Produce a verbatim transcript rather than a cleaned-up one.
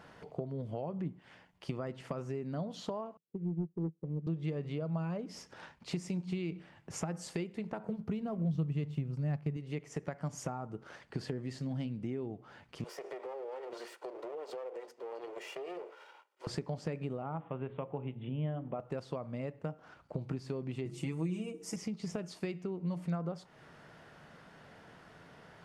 como um hobby que vai te fazer não só do dia a dia, mas te sentir satisfeito em estar cumprindo alguns objetivos, né? Aquele dia que você está cansado, que o serviço não rendeu, que você pegou o ônibus e ficou duas horas dentro do ônibus cheio, você consegue ir lá, fazer sua corridinha, bater a sua meta, cumprir seu objetivo e se sentir satisfeito no final das